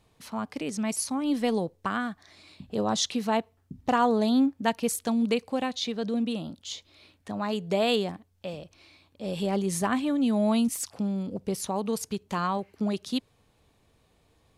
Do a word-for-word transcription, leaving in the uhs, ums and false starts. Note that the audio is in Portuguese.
Falar, Cris, mas só envelopar, eu acho que vai para além da questão decorativa do ambiente. Então, a ideia é, é realizar reuniões com o pessoal do hospital, com equipe